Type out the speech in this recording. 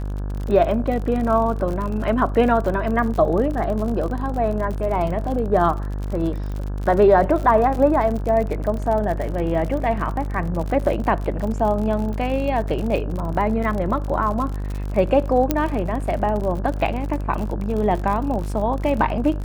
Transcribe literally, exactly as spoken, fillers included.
Dạ em chơi piano từ năm em học piano từ năm em năm tuổi và em vẫn giữ cái thói quen chơi đàn đó tới bây giờ. Thì tại vì uh, trước đây á, lý do em chơi Trịnh Công Sơn là tại vì uh, trước đây họ phát hành một cái tuyển tập Trịnh Công Sơn nhân cái uh, kỷ niệm uh, bao nhiêu năm ngày mất của ông á. Thì cái cuốn đó thì nó sẽ bao gồm tất cả các tác phẩm cũng như là có một số cái bản viết